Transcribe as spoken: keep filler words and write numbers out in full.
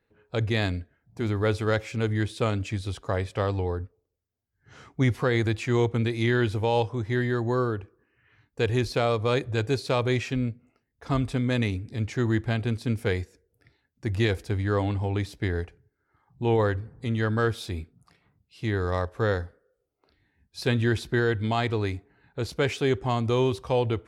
again through the resurrection of your Son, Jesus Christ our Lord. We pray that you open the ears of all who hear your word, that, his salva- that this salvation come to many in true repentance and faith, the gift of your own Holy Spirit. Lord, in your mercy, hear our prayer. Send your Spirit mightily, especially upon those called to